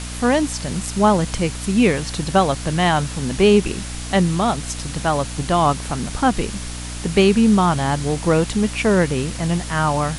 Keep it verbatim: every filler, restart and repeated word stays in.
For instance, while it takes years to develop the man from the baby, and months to develop the dog from the puppy, the baby monad will grow to maturity in an hour.